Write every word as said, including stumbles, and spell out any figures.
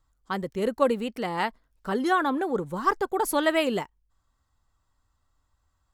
அந்த தெருக்கோடி வீட்ல கல்யாணம்னு ஒரு வார்த்தை கூட சொல்லவே இல்ல.